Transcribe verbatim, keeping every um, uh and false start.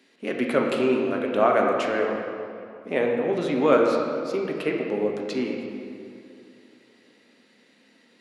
He had become keen, like a dog on the trail, and, old as he was, seemed incapable of fatigue.